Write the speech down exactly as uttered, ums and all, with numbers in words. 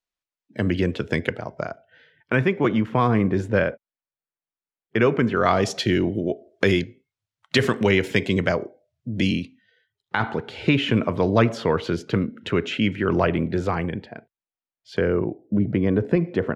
and begin to think about that. And I think what you find is that it opens your eyes to a different way of thinking about the application of the light sources to, to achieve your lighting design intent. So we begin to think differently.